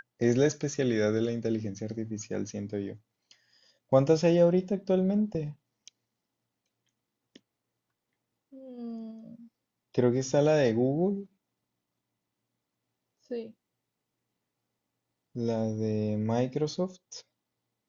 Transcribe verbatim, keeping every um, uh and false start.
Es la especialidad de la inteligencia artificial, siento yo. ¿Cuántas hay ahorita actualmente? Mm, Creo que está la de Google, sí. la de Microsoft